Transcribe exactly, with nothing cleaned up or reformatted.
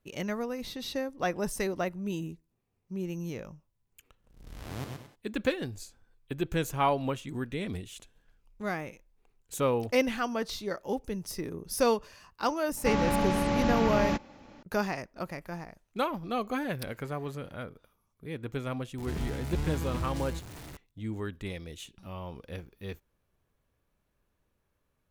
in a relationship? Like, let's say like me meeting you. It depends. It depends how much you were damaged. Right. So. And how much you're open to. So I'm going to say this because you know what? Go ahead. Okay, go ahead. No, no, go ahead. Because I wasn't. Uh, yeah, it depends how much you were. It depends on how much you were damaged. Um, if if